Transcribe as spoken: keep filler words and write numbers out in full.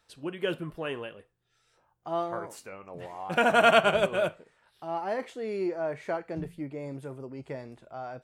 So what have you guys been playing lately? Uh, Hearthstone a lot. uh, I actually uh, shotgunned a few games over the weekend. Uh, I